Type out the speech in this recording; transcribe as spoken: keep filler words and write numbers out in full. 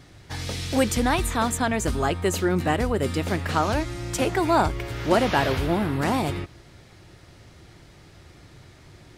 Would tonight's house hunters have liked this room better with a different color? Take a look. What about a warm red?